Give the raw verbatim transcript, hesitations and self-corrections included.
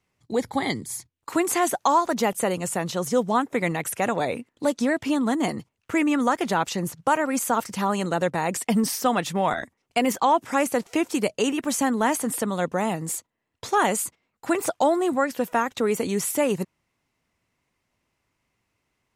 with Quince. Quince has all the jet-setting essentials you'll want for your next getaway, like European linen, premium luggage options, buttery soft Italian leather bags, and so much more. And is all priced at fifty to eighty percent less than similar brands. Plus, Quince only works with factories that use safe